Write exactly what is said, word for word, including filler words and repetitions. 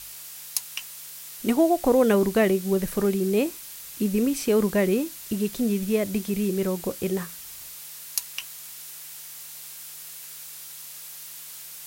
Nĩ gũgũkorwo na ũrugarĩ guothe bũrũri-inĩ, ithimi cia ũrugarĩ igĩkinyĩria digirii mĩrongo ĩna.